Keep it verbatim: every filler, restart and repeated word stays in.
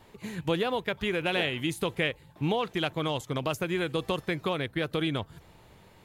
Vogliamo capire da lei, visto che molti la conoscono, basta dire dottor Tencone qui a Torino,